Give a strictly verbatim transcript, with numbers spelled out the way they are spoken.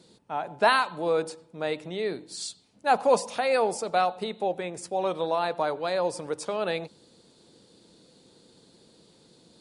Uh, that would make news. Now, of course, tales about people being swallowed alive by whales and returning